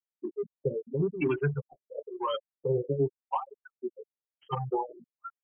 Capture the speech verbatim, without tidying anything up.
So maybe it was in the book that they were, they were fighting with someone